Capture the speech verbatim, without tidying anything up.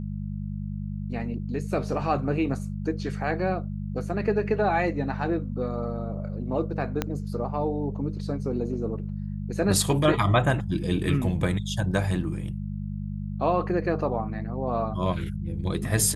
يعني لسه بصراحة دماغي ما ستتش في حاجة، بس أنا كده كده عادي. أنا حابب آه، المواد بتاعت بيزنس بصراحة، وكمبيوتر ساينس لذيذة برضه. بس أنا بس خد بالك في... عامة مم. الكومباينيشن ده حلو يعني. اه كده كده طبعا، يعني هو اه يعني م- تحس